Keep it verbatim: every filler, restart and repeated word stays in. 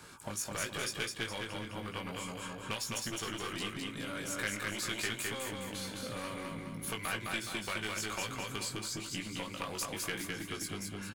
Als zweiter Aspekt haben wir dann noch Lastenzahl überreden. Er ist kein großer Kämpfer und vermeintlich, sobald er das kann, versucht sich eben dann aus gefährlichen Situationen